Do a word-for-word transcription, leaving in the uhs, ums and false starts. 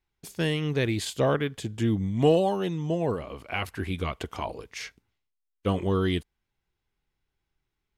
thing that he started to do more and more of after he got to college. Don't worry, it's